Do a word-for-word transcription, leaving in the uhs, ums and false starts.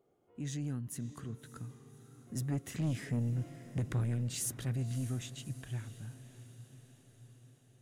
i żyjącym krótko, zbyt lichym, by pojąć sprawiedliwość i prawa.